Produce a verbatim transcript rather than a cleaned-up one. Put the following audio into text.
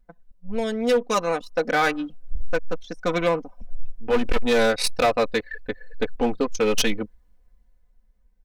no nie układa nam się ta gra i tak to wszystko wygląda. Boli pewnie strata tych, tych, tych punktów, czy raczej ich